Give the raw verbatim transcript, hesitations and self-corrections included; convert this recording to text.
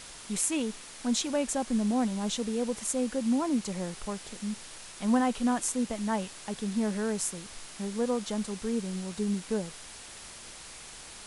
You see, when she wakes up in the morning, I shall be able to say good morning to her, poor kitten, and when I cannot sleep at night, I can hear her asleep. Her little gentle breathing will do me good."